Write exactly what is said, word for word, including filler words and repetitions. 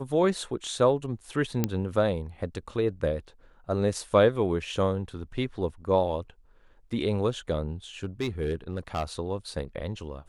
A voice which seldom threatened in vain had declared that, unless favour was shown to the people of God, the English guns should be heard in the castle of Saint Angela.